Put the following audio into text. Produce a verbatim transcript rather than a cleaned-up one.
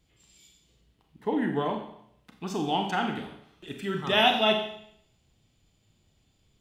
I told you, bro. That's a long time ago. If your huh. dad, like,